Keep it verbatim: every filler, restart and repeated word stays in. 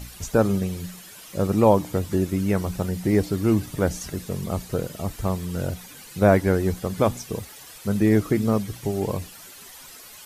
ställning överlag för att bli V M, att han inte är så ruthless liksom, att, att han eh, vägrar ge upp en plats då. Men det är skillnad på